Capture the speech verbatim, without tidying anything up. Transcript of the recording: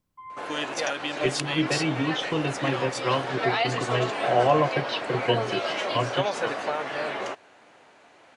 It will be very useful if my web browser could synchronize all of its preferences, not just